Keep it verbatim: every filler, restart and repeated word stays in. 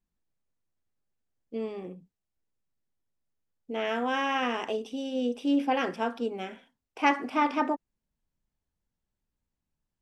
อืมนะว่าไอ้ที่ที่ฝรั่งชอบกินนะถ้าถ้าถ้าพวก